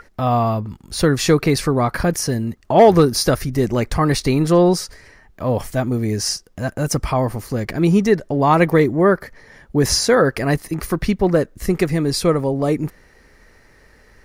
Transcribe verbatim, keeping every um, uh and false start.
um, sort of showcase for Rock Hudson. All the stuff he did, like Tarnished Angels. Oh, that movie is that, that's a powerful flick. I mean, he did a lot of great work with Cirque, and I think for people that think of him as sort of a light